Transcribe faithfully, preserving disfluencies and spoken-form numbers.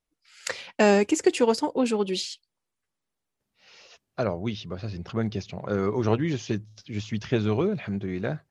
Euh, qu'est-ce que tu ressens aujourd'hui ? Alors oui, bah ça c'est une très bonne question. Euh, aujourd'hui, je suis, je suis très heureux, alhamdoulilah.